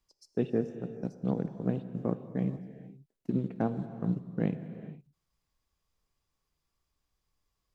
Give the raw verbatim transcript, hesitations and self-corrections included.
Suspicious that there's no information about trains that didn't come from the train.